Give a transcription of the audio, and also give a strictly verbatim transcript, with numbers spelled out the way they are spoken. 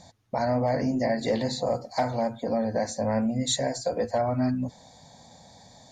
بنابراین در جلسات اغلب کنار دست من می‌نشست تا بتواند